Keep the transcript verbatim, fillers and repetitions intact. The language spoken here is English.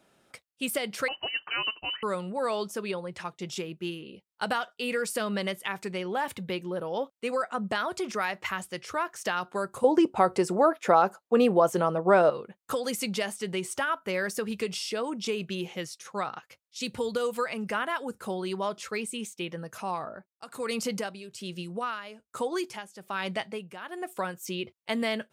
He said Tracy her own world, so he only talked to J B. About eight or so minutes after they left Big Little, they were about to drive past the truck stop where Coley parked his work truck when he wasn't on the road. Coley suggested they stop there so he could show J B his truck. She pulled over and got out with Coley while Tracy stayed in the car. According to W T V Y, Coley testified that they got in the front seat and then